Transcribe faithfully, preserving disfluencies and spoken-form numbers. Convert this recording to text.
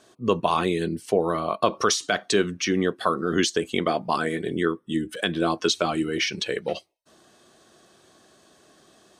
the buy-in for a, a prospective junior partner who's thinking about buy-in and you're, you've ended out this valuation table?